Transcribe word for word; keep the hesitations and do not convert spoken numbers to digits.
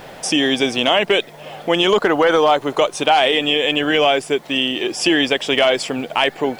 Series, as you know, but when you look at a weather like we've got today and you and you realise that the series actually goes from April